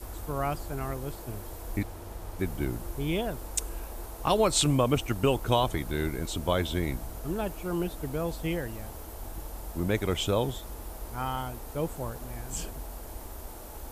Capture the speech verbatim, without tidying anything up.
It's for us and our listeners. He's a dude. He is. I want some uh, Mister Bill coffee, dude, and some Visine. I'm not sure Mister Bill's here yet. We make it ourselves? Uh, go for it, man.